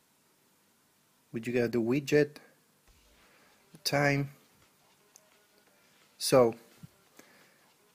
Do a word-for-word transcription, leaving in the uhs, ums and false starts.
would you get the widget, the time. So